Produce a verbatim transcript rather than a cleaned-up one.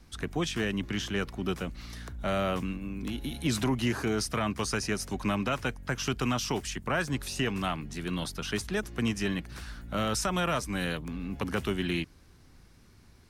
почве, они пришли откуда-то э, из других стран по соседству к нам, да, так, так что это наш общий праздник, всем нам девяносто шесть лет в понедельник. Э, самые разные подготовили